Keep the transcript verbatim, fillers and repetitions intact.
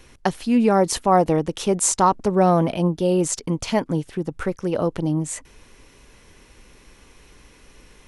A few yards farther, the kids stopped the roan and gazed intently through the prickly openings.